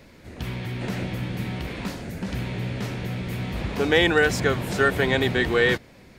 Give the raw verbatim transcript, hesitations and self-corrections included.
The main risk of surfing any big wave